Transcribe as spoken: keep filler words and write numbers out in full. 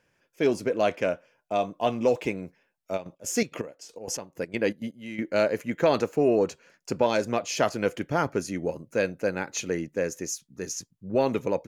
feels a bit like a um, unlocking um, a secret or something. You know, you, you uh, if you can't afford to buy as much Chateauneuf du Pape as you want, then then actually there's this this wonderful opportunity